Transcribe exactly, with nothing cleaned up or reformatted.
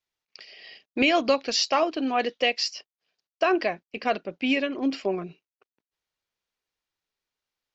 Mail dokter Stouten mei de tekst: Tanke, ik ha de papieren ûntfongen.